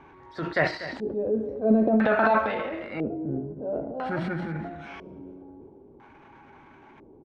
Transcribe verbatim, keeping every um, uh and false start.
Sukses. Karena kami dapat H P.